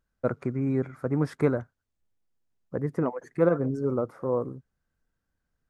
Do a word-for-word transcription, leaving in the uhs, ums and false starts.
كبير، فدي مشكلة. فدي بتبقى مشكلة بالنسبة للأطفال.